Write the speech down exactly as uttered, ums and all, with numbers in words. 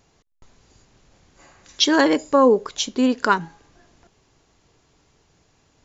человек паук четыре ка